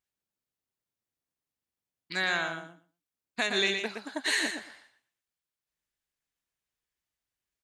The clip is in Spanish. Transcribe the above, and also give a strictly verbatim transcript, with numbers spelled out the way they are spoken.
Ah, tan lindo.